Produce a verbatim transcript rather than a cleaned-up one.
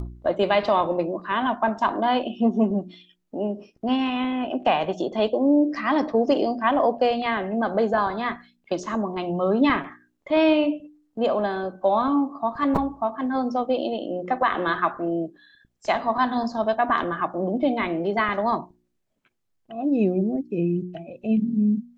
Vậy thì vai trò của mình cũng khá là quan trọng đấy. Nghe em kể thì chị thấy cũng khá là thú vị, cũng khá là ok nha. Nhưng mà bây giờ nha, chuyển sang một ngành mới nha. Thế liệu là có khó khăn không? Khó khăn hơn so với các bạn mà học, sẽ khó khăn hơn so với các bạn mà học đúng chuyên ngành đi ra đúng không? Có nhiều luôn á chị, tại em